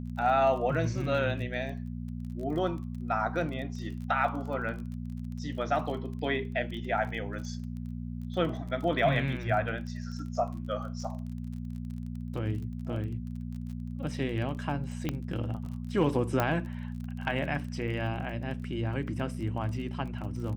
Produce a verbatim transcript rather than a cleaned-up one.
啊、呃，我认识的人里面，嗯、无论哪个年纪，大部分人基本上都都对 M B T I 没有认识，所以我能够聊 M B T I 的人其实是真的很少。对对，而且也要看性格啦。据我所知，好像 I N F J 啊 ，I N F P 啊，会比较喜欢去探讨这种